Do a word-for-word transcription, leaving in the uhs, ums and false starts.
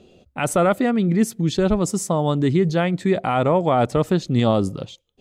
از طرفی هم انگلیس بوشهر را واسه ساماندهی جنگ توی عراق و اطرافش نیاز داشت.